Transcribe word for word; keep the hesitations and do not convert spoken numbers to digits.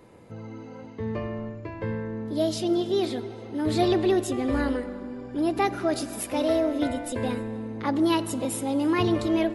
Я еще не вижу, но уже люблю тебя, мама. Мне так хочется скорее увидеть тебя, обнять тебя своими маленькими руками.